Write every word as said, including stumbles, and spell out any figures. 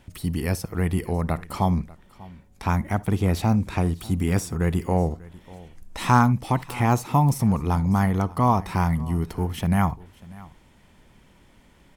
พี บี เอส เรดิโอ ดอท คอม ทางแอปพลิเคชันไทย พี บี เอส Radio ทางพอดแคสต์ห้องสมุดหลังไมค์แล้วก็ทาง YouTube Channel